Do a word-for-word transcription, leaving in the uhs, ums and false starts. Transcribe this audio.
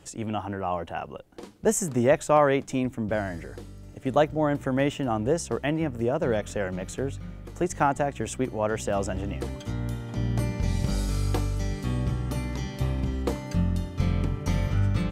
It's even a one hundred dollar tablet. This is the X R eighteen from Behringer. If you'd like more information on this or any of the other X-Air mixers, please contact your Sweetwater sales engineer.